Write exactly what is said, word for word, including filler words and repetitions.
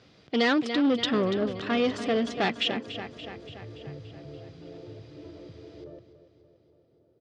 announced in a tone of pious satisfaction.